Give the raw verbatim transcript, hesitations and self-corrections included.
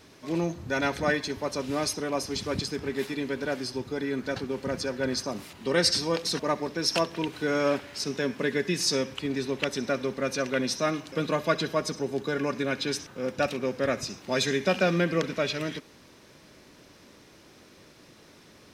unu. De a ne afla aici în fața dumneavoastră la sfârșitul acestei pregătiri în vederea dislocării în teatrul de operații Afganistan. Doresc să vă, să vă raportez faptul că suntem pregătiți să fim dislocați în teatrul de operații Afganistan pentru a face față provocărilor din acest uh, teatru de operații. Majoritatea membrilor detașamentului